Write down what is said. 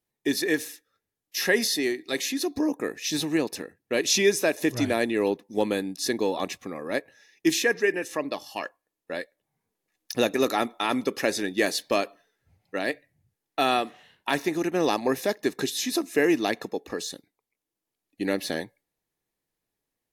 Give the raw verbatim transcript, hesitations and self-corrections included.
is if Tracy, like she's a broker, she's a realtor, right? She is that fifty-nine-year-old right. woman, single entrepreneur, right? If she had written it from the heart, right? Like, look, I'm I'm the president, yes, but, right? Um, I think it would have been a lot more effective because she's a very likable person. You know what I'm saying?